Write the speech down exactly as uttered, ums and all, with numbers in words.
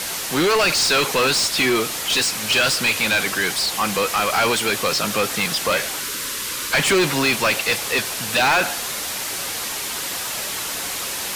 We were like so close to just just making it out of groups on both. I, I was really close on both teams, but I truly believe like if if that